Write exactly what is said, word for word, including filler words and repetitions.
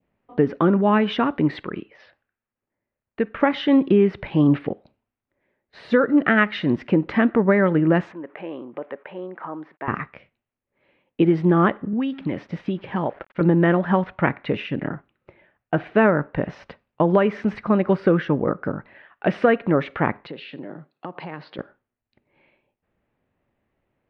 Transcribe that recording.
as unwise shopping sprees. Depression is painful. Certain actions can temporarily lessen the pain, but the pain comes back. It is not weakness to seek help from a mental health practitioner, a therapist, a licensed clinical social worker, a psych nurse practitioner, a pastor.